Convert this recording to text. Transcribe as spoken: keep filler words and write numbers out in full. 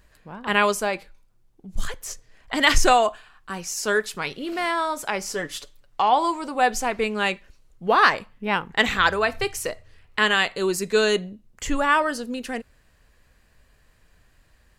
Wow. And I was like, what? And so I searched my emails. I searched all over the website being like, why? Yeah. And how do I fix it? And I it was a good two hours of me trying to